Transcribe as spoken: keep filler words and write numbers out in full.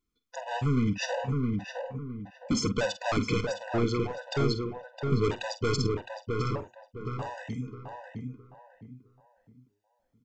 Hmm, hmm, hmm. It's the best podcast. There's a, there's a, there's a, best of it, best of it, best of it.